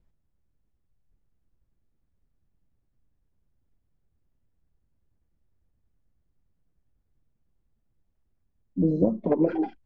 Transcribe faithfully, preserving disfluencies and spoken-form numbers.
بالظبط والله.